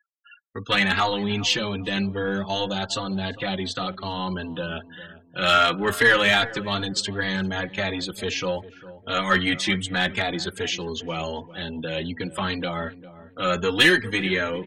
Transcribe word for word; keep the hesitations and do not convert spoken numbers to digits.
we're playing a Halloween show in Denver. All that's on mad caddies dot com, and uh, uh, we're fairly active on Instagram, Mad Caddies Official. Uh, our YouTube's Mad Caddies Official as well, and uh, you can find our uh, the lyric video